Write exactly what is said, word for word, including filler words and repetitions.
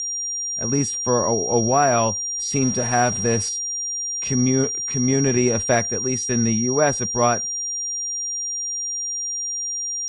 at least for a, a while, seemed to have this commu- community effect, at least in the U S. It brought